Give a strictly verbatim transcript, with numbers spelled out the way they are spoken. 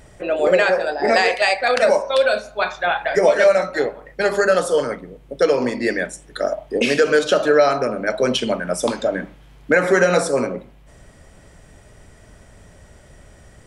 No more, I'm not saying like, like, like, I would just squash that. Give up, you know, give up. I'm not afraid of no sound, I give up. I'm telling me, Damien, because I just chat around, I'm a countryman and I'm something. I'm not afraid of no sound, I give up.